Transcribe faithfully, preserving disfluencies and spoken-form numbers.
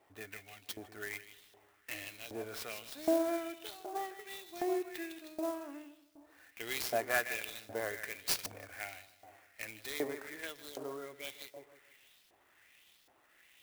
did the one, two, three, and I did a song. The reason I got that, Lynn Barry couldn't sing that high. And David, you have a little real back.